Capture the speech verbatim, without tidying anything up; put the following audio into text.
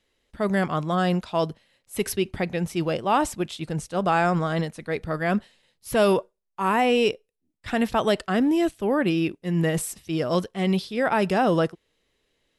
program online called Six-Week Pregnancy Weight Loss, which you can still buy online. It's a great program. So I kind of felt like I'm the authority in this field. And here I go. Like,